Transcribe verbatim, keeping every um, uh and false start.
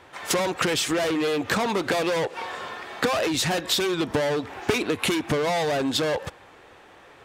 from Chris Rainey, and Comber got up, got his head to the ball, beat the keeper all ends up.